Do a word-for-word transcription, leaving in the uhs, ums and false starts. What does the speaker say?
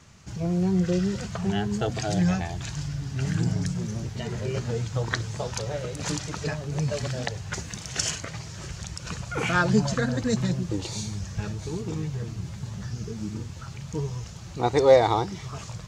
ยังยังดึงนะตบเลยนะจังเลยตบตบเลยที่ที่จังเลยตบเลยตาลิ้นชัดเลยทำตู้ด้วยมาที่เวรหอย